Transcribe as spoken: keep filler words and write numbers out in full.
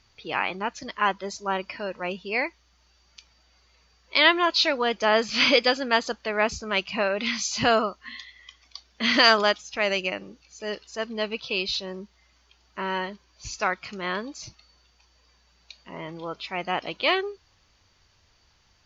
P I, and that's going to add this line of code right here. And I'm not sure what it does. It doesn't mess up the rest of my code. So let's try that again. So sub notification uh, start command, and we'll try that again.